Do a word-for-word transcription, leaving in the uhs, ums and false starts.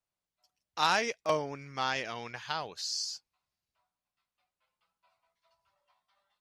I own my own house.